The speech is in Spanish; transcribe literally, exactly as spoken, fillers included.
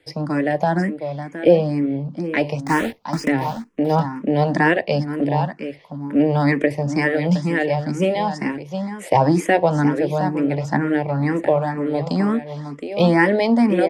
cinco de la tarde, eh, eh, hay que estar, o sea, no, o sea, no entrar es no, entrar, es como no ir presencial o ir a la oficina, o sea, se avisa cuando se no se puede ingresar a una reunión por algún motivo. Idealmente no